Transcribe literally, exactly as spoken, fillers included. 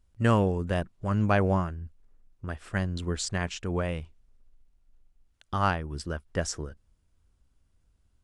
Know that one by one my friends were snatched away. I was left desolate.